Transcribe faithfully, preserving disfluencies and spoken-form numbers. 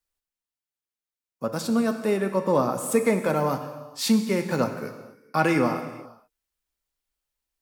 私のやっていることは世間からは神経科学、あるいは